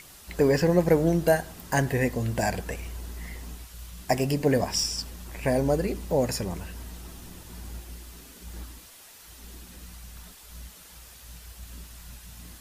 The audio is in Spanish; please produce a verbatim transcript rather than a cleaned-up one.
Te voy a hacer una pregunta antes de contarte. ¿A qué equipo le vas? ¿Real Madrid o Barcelona?